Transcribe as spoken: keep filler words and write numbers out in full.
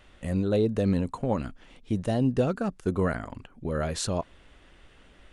and laid them in a corner. He then dug up the ground where I saw